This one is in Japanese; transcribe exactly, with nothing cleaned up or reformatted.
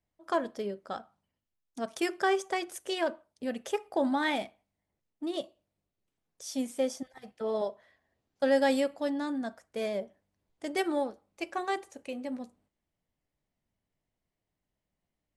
わかるというか、なんか休会したい月よ、より結構前に申請しないと、それが有効になんなくて、で、でも、って考えた時に、でも、